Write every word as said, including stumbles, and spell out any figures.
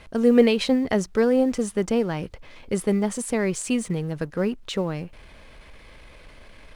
Illumination as brilliant as the daylight is the necessary seasoning of a great joy.